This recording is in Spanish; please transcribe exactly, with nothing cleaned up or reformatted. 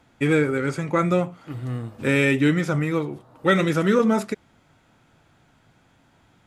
Y de, de vez en cuando, uh-huh. eh, yo y mis amigos, bueno, mis amigos más que